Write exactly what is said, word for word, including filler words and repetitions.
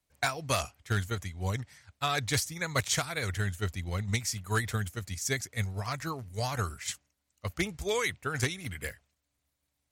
Alba turns fifty-one. Uh, Justina Machado turns fifty-one. Macy Gray turns fifty-six. And Roger Waters of Pink Floyd turns eighty today.